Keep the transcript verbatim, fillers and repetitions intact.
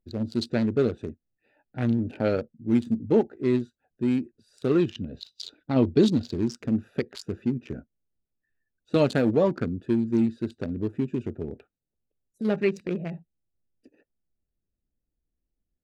is on sustainability, and her recent book is The Solutionists: How Businesses Can Fix the Future. Sartell, welcome to the Sustainable Futures Report. It's lovely to be here.